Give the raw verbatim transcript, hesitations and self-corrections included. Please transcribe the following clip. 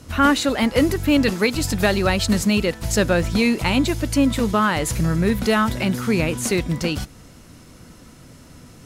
Partial and independent registered valuation is needed so both you and your potential buyers can remove doubt and create certainty.